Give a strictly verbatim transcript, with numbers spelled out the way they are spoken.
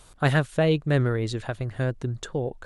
I have vague memories of having heard them talk.